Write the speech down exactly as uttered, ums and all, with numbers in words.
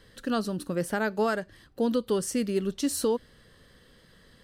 Que nós vamos conversar agora com o doutor Cirilo Tissot.